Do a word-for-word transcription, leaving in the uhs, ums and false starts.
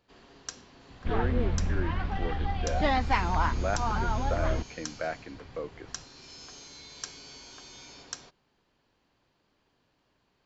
During the period before his death, Lassiter's style came back into focus.